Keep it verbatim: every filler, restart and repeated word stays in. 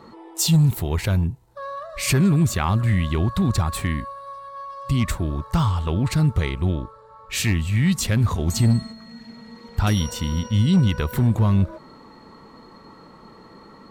金佛山，神龙峡旅游度假区，地处大娄山北麓，是于前侯金。它以其旖旎的风光